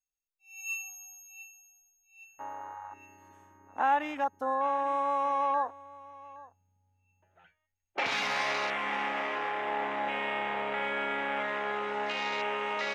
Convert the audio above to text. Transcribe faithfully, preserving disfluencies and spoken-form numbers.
ありがとう。